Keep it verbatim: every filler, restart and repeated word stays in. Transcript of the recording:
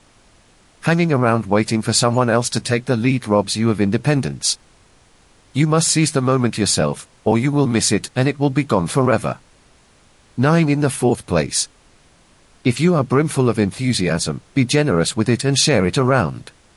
Hanging around waiting for someone else to take the lead robs you of independence. You must seize the moment yourself, or you will miss it and it will be gone forever. nine. In the fourth place. If you are brimful of enthusiasm, be generous with it and share it around.